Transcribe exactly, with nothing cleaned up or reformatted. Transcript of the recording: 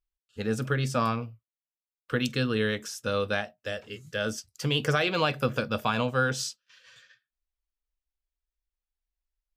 It is a pretty song. Pretty good lyrics, though, that that it does to me, because I even like the, the the final verse.